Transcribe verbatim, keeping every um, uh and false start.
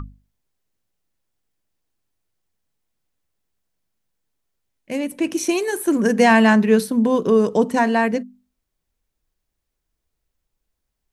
Evet, peki şeyi nasıl değerlendiriyorsun bu e, otellerde?